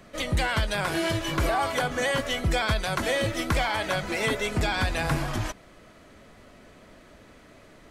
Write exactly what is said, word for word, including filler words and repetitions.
In Ghana, love you made in Ghana, made in Ghana, made in Ghana.